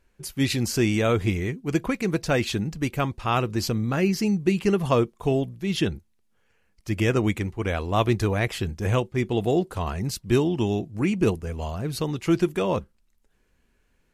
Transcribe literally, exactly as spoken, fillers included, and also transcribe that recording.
It's Vision C E O here with a quick invitation to become part of this amazing beacon of hope called Vision. Together we can put our love into action to help people of all kinds build or rebuild their lives on the truth of God.